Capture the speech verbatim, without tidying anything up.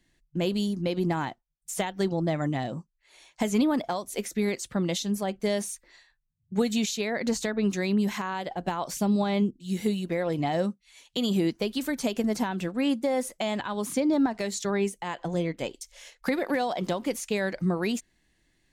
Maybe, maybe not. Sadly, we'll never know. Has anyone else experienced premonitions like this? Would you share a disturbing dream you had about someone you, who you barely know? Anywho, thank you for taking the time to read this, and I will send in my ghost stories at a later date. Keep it real and don't get scared, Maurice.